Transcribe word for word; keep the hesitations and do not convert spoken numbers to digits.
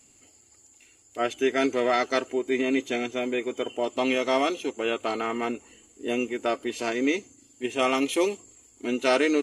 Pastikan bahwa akar putihnya ini jangan sampai ikut terpotong ya kawan, supaya tanaman yang kita pisah ini bisa langsung mencari nutrien